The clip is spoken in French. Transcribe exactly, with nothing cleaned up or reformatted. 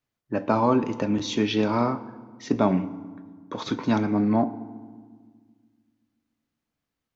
La parole est à Monsieur Gérard Sebaoun, pour soutenir l'amendement.